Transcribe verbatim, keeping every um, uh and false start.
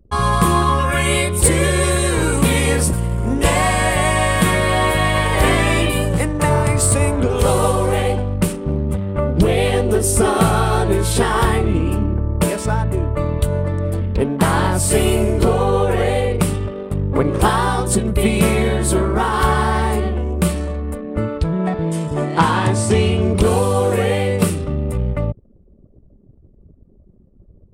The sun is shining, yes I do, and I sing glory when clouds and fears arise. I sing glory.